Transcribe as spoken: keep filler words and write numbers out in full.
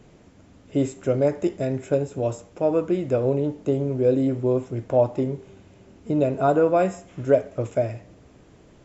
his dramatic entrance was probably the only thing really worth reporting in an otherwise drab affair